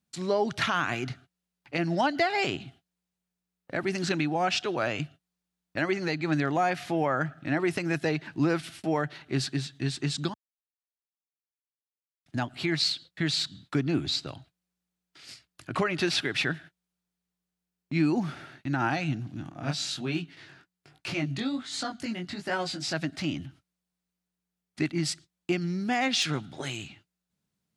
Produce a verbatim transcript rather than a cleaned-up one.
slow tide. And one day, everything's going to be washed away. And everything they've given their life for and everything that they lived for is, is, is, is gone. Now, here's, here's good news, though. According to the scripture, you and I and you know, us, we can do something in two thousand seventeen that is immeasurably